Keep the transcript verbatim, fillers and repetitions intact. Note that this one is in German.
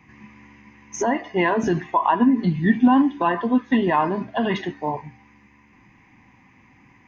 Seither sind vor allem in Jütland weitere Filialen errichtet worden.